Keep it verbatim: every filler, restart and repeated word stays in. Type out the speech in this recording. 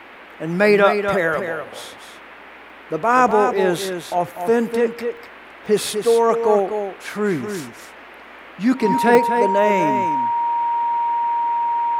and made, and made up, up parables. parables. The Bible, the Bible is, is authentic, authentic historical, historical truth. truth. You can, you take, can take the name